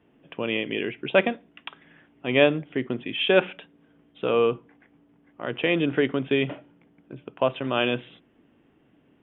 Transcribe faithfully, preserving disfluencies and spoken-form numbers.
twenty-eight meters per second. Again, frequency shift, so our change in frequency is the plus or minus